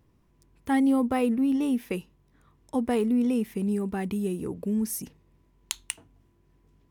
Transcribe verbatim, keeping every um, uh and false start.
Ta ni ọba ìlú Ilé-Ifẹ̀? Ọba ìlú Ilé-Ifẹ̀ ni Ọba Adéyẹyè Ògúnwùsì.